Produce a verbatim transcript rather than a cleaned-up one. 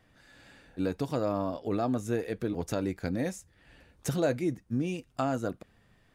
לתוך העולם הזה אפל רוצה להיכנס. צריך להגיד, מאז